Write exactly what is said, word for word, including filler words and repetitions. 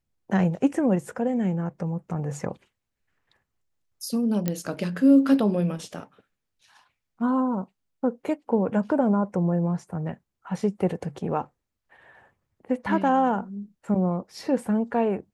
ないな、いつもより疲れないなと思ったんですよ。そうなんですか。逆かと思いました。ああ、結構楽だなと思いましたね。走ってる時は。で、えただ、ーその週さんかい